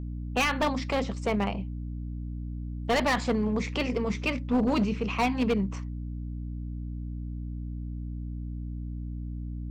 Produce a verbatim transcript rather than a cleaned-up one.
هي عندها مشكلة شخصية معايا، غالبا عشان مشكلة مشكلة وجودي في الحياة إني بنت.